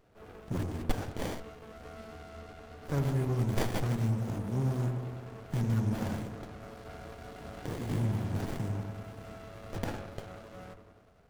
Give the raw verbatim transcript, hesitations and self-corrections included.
Everyone is fighting a war in their mind, but you know nothing.